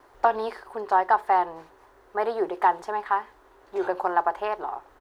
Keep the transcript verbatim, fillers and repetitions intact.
ตอนนี้คือคุณจอยกับแฟนไม่ได้อยู่ด้วยกันใช่ไหมคะอยู่กันคนละประเทศเหรอ